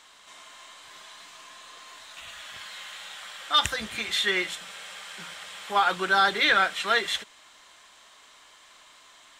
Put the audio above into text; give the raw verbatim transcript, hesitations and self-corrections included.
I think it's, it's quite a good idea actually. It's